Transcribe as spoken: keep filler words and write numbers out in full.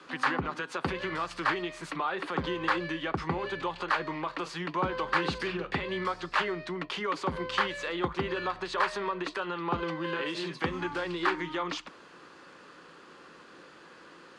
Rap nach der Zerfickung hast du wenigstens mal vergehene Inde. Ja, promote doch dein Album, mach das überall, doch nicht Binde. Pennymarkt okay und du ein Kiosk auf dem Kiez. Ey, auch jeder lacht dich aus, wenn man dich dann einmal im Real Life sieht. Ich entwende deine Ehre, ja und sp